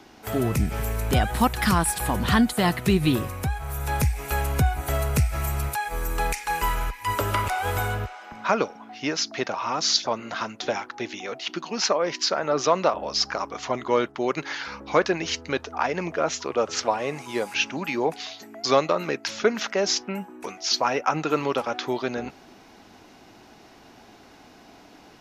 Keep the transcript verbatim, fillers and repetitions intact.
Boden, der Podcast vom Handwerk B W. Hallo, hier ist Peter Haas von Handwerk B W und ich begrüße euch zu einer Sonderausgabe von Goldboden. Heute nicht mit einem Gast oder zweien hier im Studio, sondern mit fünf Gästen und zwei anderen Moderatorinnen.